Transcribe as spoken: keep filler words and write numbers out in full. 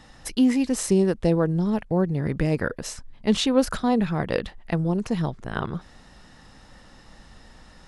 It's easy to see that they were not ordinary beggars, and she was kind-hearted and wanted to help them.